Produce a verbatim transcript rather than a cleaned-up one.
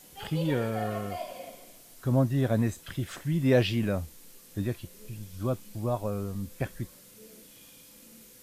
esprit, euh, comment dire, un esprit fluide et agile. C'est-à-dire qu'il doit pouvoir euh, percuter